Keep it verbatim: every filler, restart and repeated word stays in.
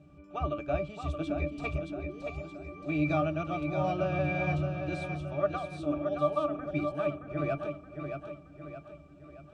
Well, little guy, here's your special gift. Take it, take it. We got another wallet. This was for us, so it holds a lot of rupees. Now, hurry up, hurry up, hurry up.